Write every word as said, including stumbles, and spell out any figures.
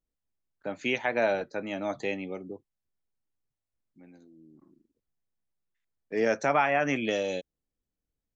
كان في حاجة تانية، نوع تاني برضو من ال... هي تبع يعني